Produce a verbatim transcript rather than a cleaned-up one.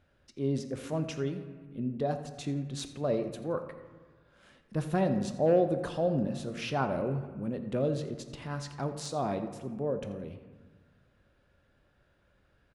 is effrontery in death to display its work. It offends all the calmness of shadow when it does its task outside its laboratory.